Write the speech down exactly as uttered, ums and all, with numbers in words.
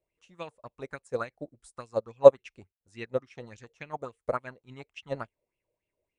používal v aplikaci léku u psa za do hlavičky, zjednodušeně řečeno byl vpraven injekčně na